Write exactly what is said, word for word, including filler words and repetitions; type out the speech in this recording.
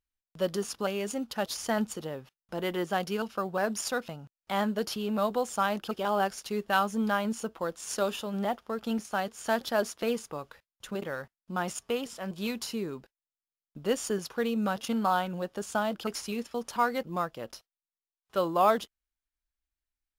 The display isn't touch-sensitive, but it is ideal for web surfing, and the T-Mobile Sidekick L X two thousand nine supports social networking sites such as Facebook, Twitter, MySpace and YouTube. This is pretty much in line with the Sidekick's youthful target market. The large